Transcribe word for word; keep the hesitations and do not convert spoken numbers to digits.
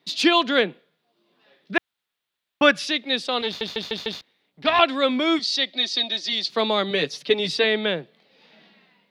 his children. They put sickness on his. God removes sickness and disease from our midst. Can you say amen?